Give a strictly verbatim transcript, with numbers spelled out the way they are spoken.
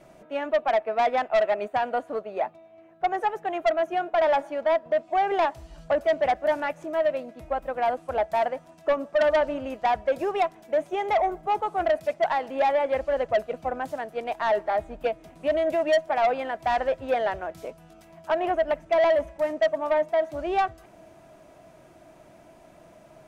Tiempo para que vayan organizando su día. Comenzamos con información para la ciudad de Puebla. Hoy temperatura máxima de veinticuatro grados por la tarde con probabilidad de lluvia. Desciende un poco con respecto al día de ayer, pero de cualquier forma se mantiene alta. Así que vienen lluvias para hoy en la tarde y en la noche. Amigos de Tlaxcala, les cuento cómo va a estar su día.